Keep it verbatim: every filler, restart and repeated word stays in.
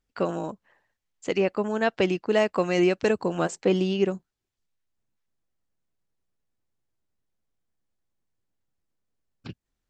Como, sería como una película de comedia, pero con más peligro.